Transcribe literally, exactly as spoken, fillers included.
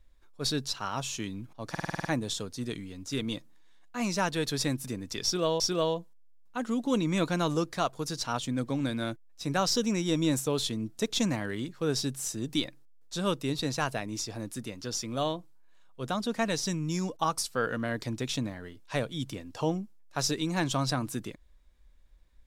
或是查询，好看看你的手机的语言界面，按一下就会出现字典的解释咯。是咯。啊，如果你没有看到 look up 或是查询的功能呢，请到设定的页面搜寻 dictionary 或者是词典，之后点选下载你喜欢的字典就行咯。我当初开的是 New Oxford American Dictionary， 还有一点通，它是英汉双向字典。